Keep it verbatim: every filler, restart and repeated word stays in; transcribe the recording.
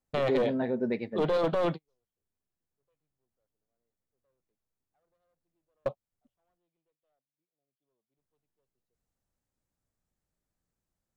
দেখে ফেলে। ওটা ওটাও ঠিক